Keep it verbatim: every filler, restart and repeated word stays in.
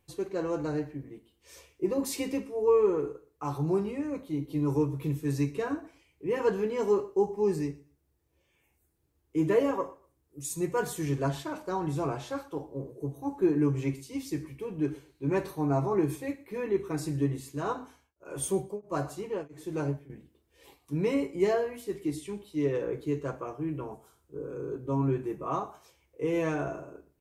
respectent la loi de la République. Et donc, ce qui était pour eux harmonieux, qui, qui, ne, qui ne faisait qu'un, eh bien, va devenir opposé. Et d'ailleurs, ce n'est pas le sujet de la charte. Hein. En lisant la charte, on, on comprend que l'objectif, c'est plutôt de, de mettre en avant le fait que les principes de l'islam euh, sont compatibles avec ceux de la République. Mais il y a eu cette question qui est, qui est apparue dans, euh, dans le débat. Et... Euh,